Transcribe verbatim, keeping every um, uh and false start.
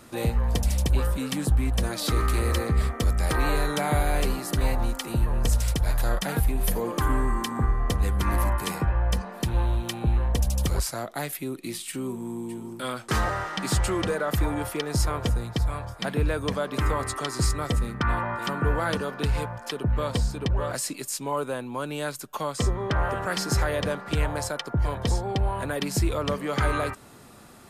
If you use beat, now shake it. But I realize many things, like how I feel for you. Let me leave it there. Mm, Cause how I feel is true. Uh, it's true that I feel you're feeling something. I did leg over the thoughts cause it's nothing. From the wide of the hip to the bus, to the bus. I see it's more than money as the cost. The price is higher than P M S at the pumps. And I did see all of your highlights.